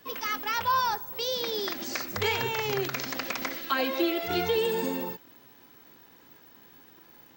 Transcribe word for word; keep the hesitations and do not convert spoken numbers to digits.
Bravo! Speech! Speech! I feel pretty.